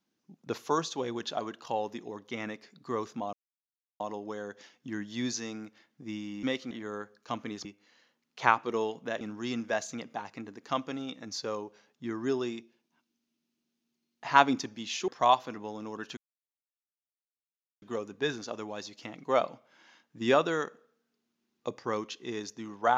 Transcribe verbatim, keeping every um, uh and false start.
The first way, which I would call the organic growth model, model where you're using the, making your company's capital that in reinvesting it back into the company, and so you're really having to be sure profitable in order to grow the business, otherwise you can't grow. The other approach is the